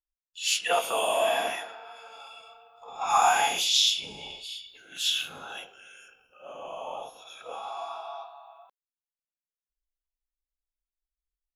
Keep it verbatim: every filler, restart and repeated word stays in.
Siadaj. Aj,